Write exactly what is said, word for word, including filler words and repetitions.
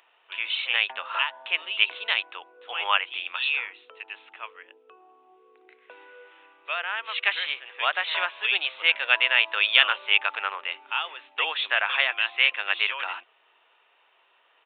吸しないと発見できないと思われていました。しかし私はすぐに成果が出ないと嫌な性格なので、どうしたら早く成果が出るか